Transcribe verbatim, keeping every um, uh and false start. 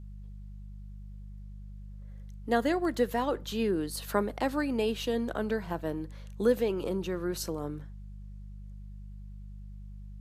Now there were devout Jews from every nation under heaven living in Jerusalem.